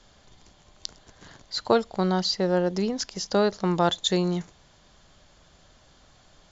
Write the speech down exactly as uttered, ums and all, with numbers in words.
сколько у нас в северодвинске стоит lamborghini